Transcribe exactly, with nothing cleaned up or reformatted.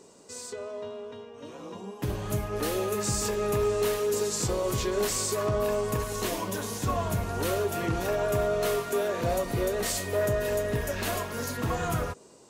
This is a soldier song. Would you help the helpless man?